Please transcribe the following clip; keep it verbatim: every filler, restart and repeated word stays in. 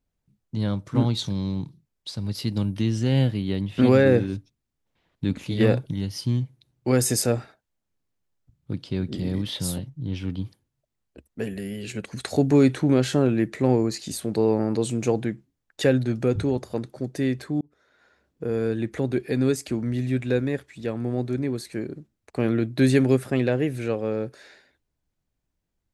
Il y a un plan, Mm. ils sont c'est à moitié dans le désert et il y a une file Ouais, de, de il y clients. a... Il y a six. Ouais, c'est ça. Ok, ok, oui, Et c'est vrai, il est joli. bah, il est- je le trouve trop beau et tout, machin. Les plans où ils sont dans, dans une genre de cale de bateau en train de compter et tout. Euh, les plans de N O S qui est au milieu de la mer. Puis il y a un moment donné où est-ce que quand le deuxième refrain il arrive, genre, euh,